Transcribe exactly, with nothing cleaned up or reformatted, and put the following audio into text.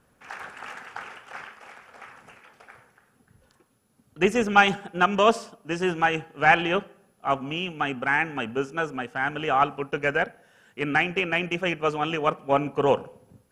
This is my numbers, this is my value of me, my brand, my business, my family all put together. In nineteen ninety-five, it was only worth one crore.